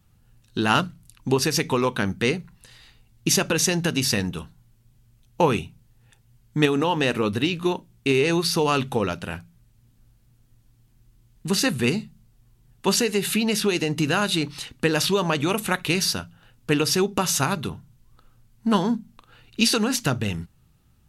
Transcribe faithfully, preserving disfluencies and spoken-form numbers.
Lá, você se coloca em pé e se apresenta dizendo: Oi, meu nome é Rodrigo e eu sou alcoólatra. Você vê? Você define sua identidade pela sua maior fraqueza, pelo seu passado. Não, isso não está bem.